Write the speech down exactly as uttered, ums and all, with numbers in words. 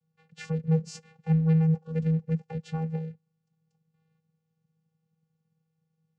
Treatments in women living with H I V.